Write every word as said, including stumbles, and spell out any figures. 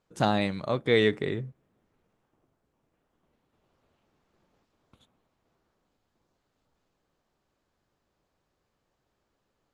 Time. Ok, ok.